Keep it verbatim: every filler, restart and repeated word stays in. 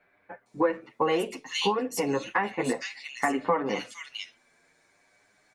Westlake School en Los Ángeles, California.